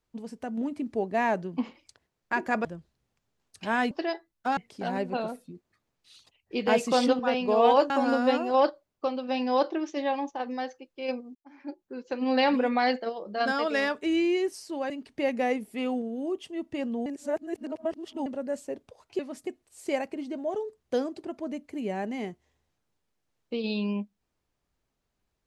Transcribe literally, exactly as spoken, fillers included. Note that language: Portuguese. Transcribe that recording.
quando você tá muito empolgado, acaba. Ai, Outra... ai que raiva uhum. que eu fico. E daí quando vem agora, outro, uhum. quando vem outro, quando vem outro, você já não sabe mais o que que... Você não lembra mais da, da Não lembro. Isso, aí tem que pegar e ver o último e o penúltimo. Não lembra da série. Por quê? Você... Será que eles demoram tanto para poder criar, né? Sim.